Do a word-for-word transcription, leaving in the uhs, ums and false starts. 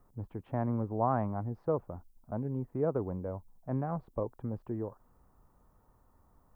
Mister Channing was lying on his sofa, underneath the other window, and now spoke to Mister Yorke.